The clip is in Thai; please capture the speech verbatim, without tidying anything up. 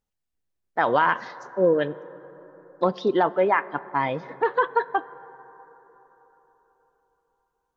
แต่ว่าเออก็คิดเราก็อยากกลับไป